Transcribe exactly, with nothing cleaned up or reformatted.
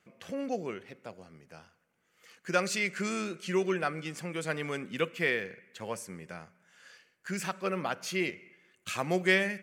통곡을 했다고 합니다. 그 당시 그 기록을 남긴 선교사님은 이렇게 적었습니다. 그 사건은 마치 감옥에